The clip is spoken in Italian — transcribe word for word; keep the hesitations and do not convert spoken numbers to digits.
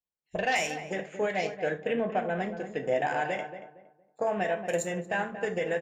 Reid fu eletto al primo Parlamento federale come rappresentante della